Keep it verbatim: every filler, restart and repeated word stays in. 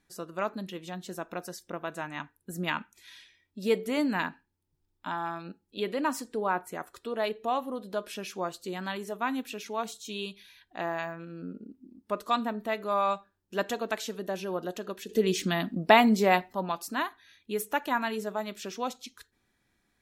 jest odwrotny, czyli wziąć się za proces wprowadzania zmian. Jedyne, um, jedyna sytuacja, w której powrót do przeszłości i analizowanie przeszłości um, pod kątem tego, dlaczego tak się wydarzyło, dlaczego przytyliśmy, będzie pomocne, jest takie analizowanie przeszłości,